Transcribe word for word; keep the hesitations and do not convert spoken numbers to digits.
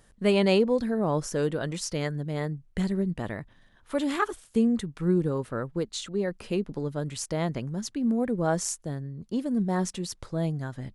They enabled her also to understand the man better and better, for to have a thing to brood over which we are capable of understanding must be more to us than even the master's playing of it.